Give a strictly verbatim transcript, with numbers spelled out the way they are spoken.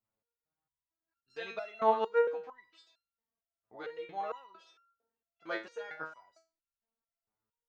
Does anybody know a Levitical priest? We're going to need one of those to make the sacrifice.